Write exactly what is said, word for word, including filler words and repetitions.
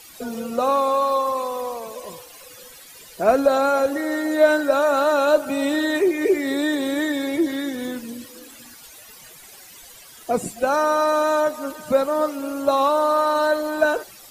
الله ألا لي لابين أستغفر الله